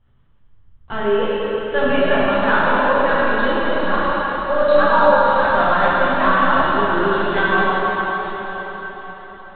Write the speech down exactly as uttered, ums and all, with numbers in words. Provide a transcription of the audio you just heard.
અરે તમે તમારા બપોરના ભોજન પહેલા ઓછામાં ઓછા તમારા પહેલા હાથ ધોઈ લીધા હોય.